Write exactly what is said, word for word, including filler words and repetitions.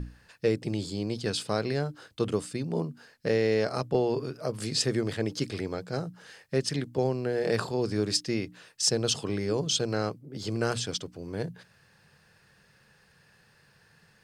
ε, την υγιεινή και ασφάλεια των τροφίμων ε, από, σε βιομηχανική κλίμακα. Έτσι λοιπόν ε, έχω διοριστεί σε ένα σχολείο, σε ένα γυμνάσιο ας το πούμε,